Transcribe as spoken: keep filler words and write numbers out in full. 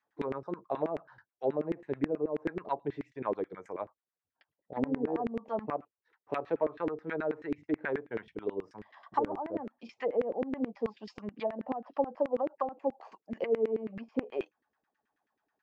kullansın ama onların hepsini bir arada alsaydın altmış X P alacaktı mesela. Hmm, anladım. Par parça parça alırsın ve neredeyse X P kaybetmemiş bile alırsın. Ama evet. Aynen işte e, onu demeye çalışmıştım. Yani parça parça olarak daha çok e, bir şey e,